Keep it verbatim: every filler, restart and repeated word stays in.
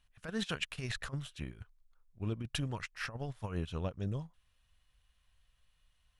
If any such case comes to you, will it be too much trouble for you to let me know?